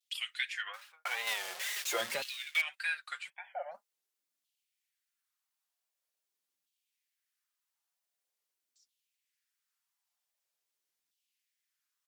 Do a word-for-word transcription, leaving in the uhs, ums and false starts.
truc que tu vas faire. Oui, euh, tu as un cadeau que tu peux faire, hein.